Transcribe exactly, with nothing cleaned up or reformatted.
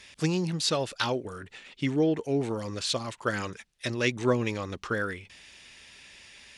Flinging himself outward, he rolled over on the soft ground and lay groaning on the prairie.